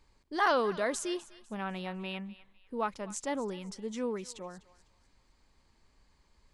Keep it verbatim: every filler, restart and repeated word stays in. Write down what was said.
"'Lo, Darcy," went on a young man, who walked unsteadily into the jewelry store.